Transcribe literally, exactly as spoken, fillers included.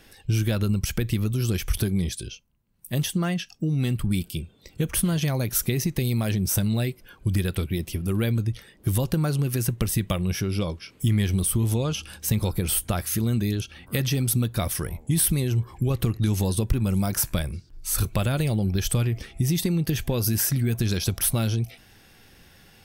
jogada na perspectiva dos dois protagonistas. Antes de mais, um momento wiki. A personagem Alex Casey tem a imagem de Sam Lake, o diretor criativo da Remedy, que volta mais uma vez a participar nos seus jogos. E mesmo a sua voz, sem qualquer sotaque finlandês, é James McCaffrey. Isso mesmo, o ator que deu voz ao primeiro Max Payne. Se repararem ao longo da história, existem muitas poses e silhuetas desta personagem